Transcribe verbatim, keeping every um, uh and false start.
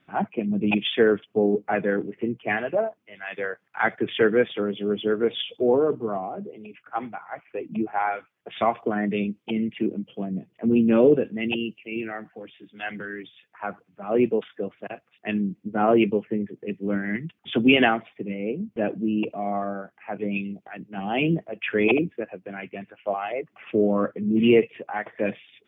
back, and whether you've served both either within Canada in either active service or as a reservist or abroad, and you've come back, that you have a soft landing into employment. And we know that many Canadian Armed Forces members have valuable skill sets and valuable things that they've learned. So we announced today that we are having uh, nine uh, trades that have been identified for immediate access